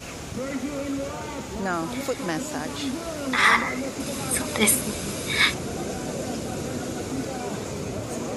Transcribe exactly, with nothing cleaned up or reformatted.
No, foot massage. あ、そうです。